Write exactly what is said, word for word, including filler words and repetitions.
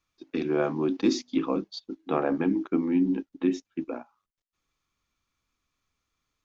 et le hameau d'Esquirot dans la même commune d'Estribars.